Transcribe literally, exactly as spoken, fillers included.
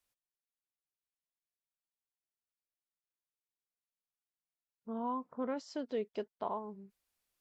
아, 그럴 수도 있겠다.